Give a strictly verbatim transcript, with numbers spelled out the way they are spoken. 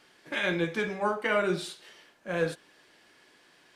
and it didn't work out as as